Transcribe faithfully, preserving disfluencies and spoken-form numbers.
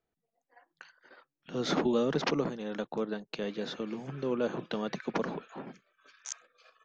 Los jugadores por lo general acuerdan que haya solo un doblaje automático por juego.